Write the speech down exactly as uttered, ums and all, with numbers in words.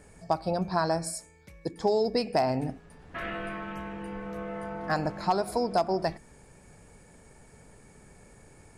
Buckingham Palace, the tall Big Ben, and the colourful double-decker